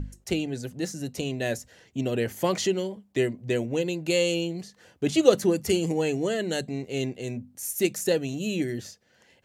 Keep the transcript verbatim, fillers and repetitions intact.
team is a, this is a team that's, you know, they're functional, they're they're winning games. But you go to a team who ain't won nothing in, in six, seven years,